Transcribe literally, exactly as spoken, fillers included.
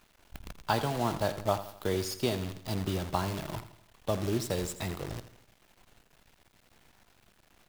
I don't want that rough gray skin and be albino, Bablu says angrily.